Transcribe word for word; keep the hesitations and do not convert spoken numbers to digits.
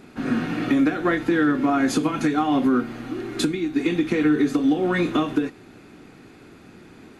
And that right there by Savante Oliver, to me, the indicator is the lowering of the